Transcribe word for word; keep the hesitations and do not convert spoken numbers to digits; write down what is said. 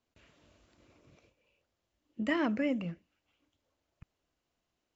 да бэби